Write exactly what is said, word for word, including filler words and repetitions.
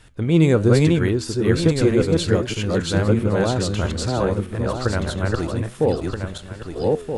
The meaning of this degree is that the recipient of instruction is examined for the last time valid and is pronounced mentally full.